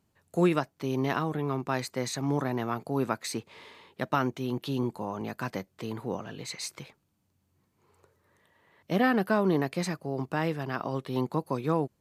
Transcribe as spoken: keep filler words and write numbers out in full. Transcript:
Kuivattiin ne auringonpaisteessa murenevan kuivaksi ja pantiin kinkoon ja katettiin huolellisesti. Eräänä kauniina kesäkuun päivänä oltiin koko joukko